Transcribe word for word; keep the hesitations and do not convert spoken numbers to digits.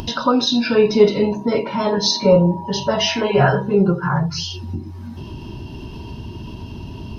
is concentrated in thick hairless skin, especially at the finger pads.